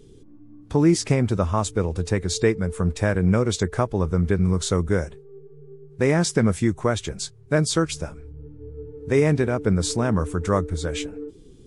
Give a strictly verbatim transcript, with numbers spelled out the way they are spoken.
Police came to the hospital to take a statement from Ted and noticed a couple of them didn't look so good. They asked them a few questions, then searched them. They ended up in the slammer for drug possession.